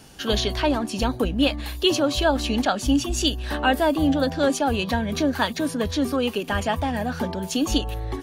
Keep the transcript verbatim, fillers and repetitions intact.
说的是太阳即将毁灭，地球需要寻找新星系。而在电影中的特效也让人震撼，这次的制作也给大家带来了很多的惊喜。